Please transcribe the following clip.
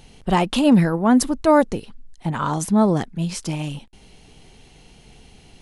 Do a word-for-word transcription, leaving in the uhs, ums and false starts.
But I came here once with Dorothy, and Ozma let me stay.